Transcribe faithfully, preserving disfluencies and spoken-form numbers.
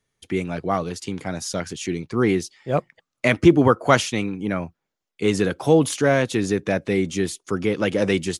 being like, wow, this team kind of sucks at shooting threes. Yep. And people were questioning, you know, is it a cold stretch? Is it that they just forget? Like, are they just